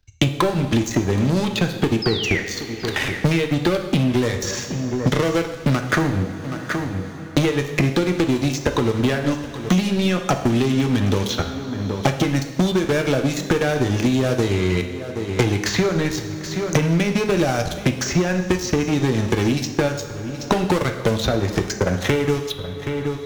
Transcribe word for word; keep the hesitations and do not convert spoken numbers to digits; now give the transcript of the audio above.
y cómplice de muchas peripecias, mi editor inglés, Robert McCrum, y el escritor y periodista colombiano Plinio Apuleyo Mendoza, a quienes pude ver la víspera del día de elecciones en medio de la asfixiante serie de entrevistas con corresponsales extranjeros,